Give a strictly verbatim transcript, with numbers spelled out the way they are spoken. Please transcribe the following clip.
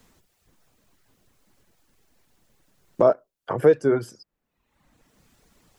Bah, en fait, heu, c